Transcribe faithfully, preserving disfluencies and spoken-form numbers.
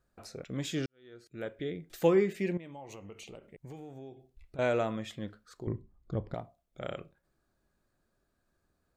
Czy myślisz, że jest lepiej? W twojej firmie może być lepiej. w w w kropka pela myślnik school kropka p l